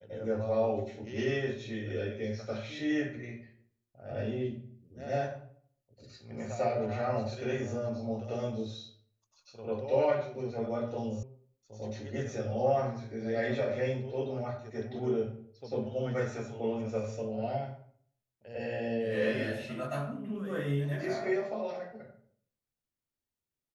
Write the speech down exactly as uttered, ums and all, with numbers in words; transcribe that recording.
é levar o foguete, aí tem Starship, aí, né, eles começaram já há uns três anos montando os protótipos, agora estão, são foguetes enormes, quer dizer, aí já vem toda uma arquitetura sobre como vai ser essa colonização lá. É, É, a China tá com tudo aí, né, isso que eu ia cara? falar, cara.